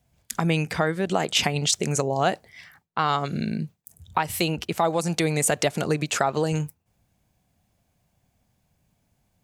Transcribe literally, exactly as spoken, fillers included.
I mean, COVID like changed things a lot. Um, I think if I wasn't doing this, I'd definitely be traveling